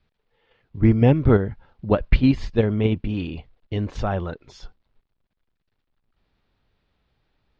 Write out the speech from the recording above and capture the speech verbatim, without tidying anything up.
Remember what peace there may be in silence.